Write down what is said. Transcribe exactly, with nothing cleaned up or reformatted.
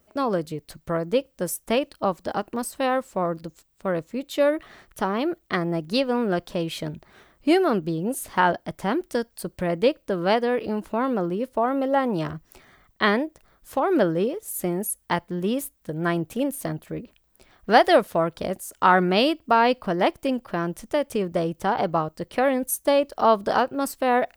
technology to predict the state of the atmosphere for, the, for a future time and a given location. Human beings have attempted to predict the weather informally for millennia, and formally since at least the nineteenth century. Weather forecasts are made by collecting quantitative data about the current state of the atmosphere